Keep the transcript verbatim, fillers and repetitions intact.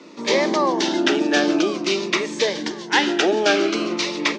Yebo, mina ngibindise, ungangilingi.